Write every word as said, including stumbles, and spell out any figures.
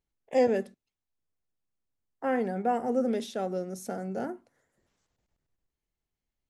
Evet. Aynen, ben alırım eşyalarını senden.